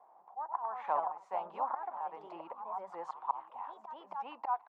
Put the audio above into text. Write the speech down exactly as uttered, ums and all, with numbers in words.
Support our show by saying you heard about Indeed on this podcast. Indeed dot